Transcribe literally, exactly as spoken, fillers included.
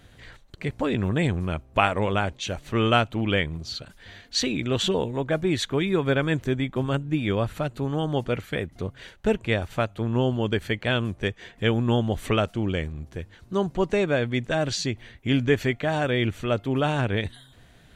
che poi non è una parolaccia, flatulenza. Sì, lo so, lo capisco, io veramente dico, ma Dio ha fatto un uomo perfetto, perché ha fatto un uomo defecante e un uomo flatulente? Non poteva evitarsi il defecare e il flatulare?